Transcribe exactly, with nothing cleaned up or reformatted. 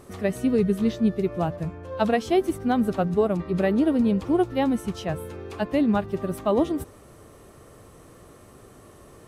красиво и без лишней переплаты. Обращайтесь к нам за подбором и бронированием тура прямо сейчас. Отель Маркет расположен в